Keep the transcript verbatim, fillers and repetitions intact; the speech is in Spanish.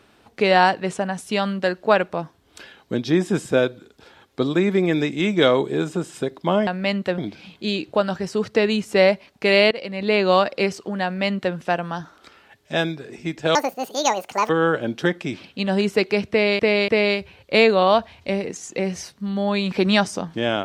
búsqueda de sanación del cuerpo. When Jesus said, believing in the ego is a sick mind. La mente. Y cuando Jesús te dice, creer en el ego es una mente enferma. And he tells us this ego is clever and tricky. Y nos dice que este, este, este ego es, es muy ingenioso. Yeah.